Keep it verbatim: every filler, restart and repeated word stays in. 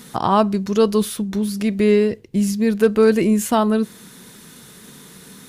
Abi burada su buz gibi. İzmir'de böyle insanların